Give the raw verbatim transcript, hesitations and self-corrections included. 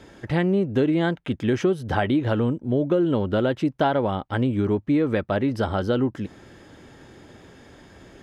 मराठ्यांनी दर्यांत कितल्योशोच धाडी घालून मोगल नौदलाचीं तारवां आनी युरोपीय वेपारी जहाजां लुटलीं.